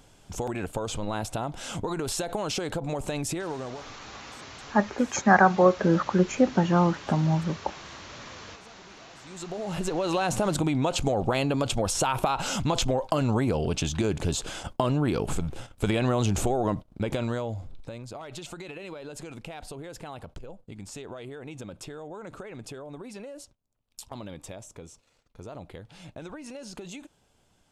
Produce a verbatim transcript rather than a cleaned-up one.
before we did the first one last time. We're going to do a second one. I'll show you a couple more things here. We're going to work. Отлично работаю. Включи, пожалуйста, музыку. As it was last time, it's going to be much more random, much more sci-fi, much more Unreal, which is good because Unreal for for the Unreal Engine four, we're going to make Unreal things. All right, just forget it. Anyway, let's go to the capsule here. It's kind of like a pill. You can see it right here. It needs a material. We're going to create a material, and the reason is, I'm going to test because because I don't care. And the reason is because you.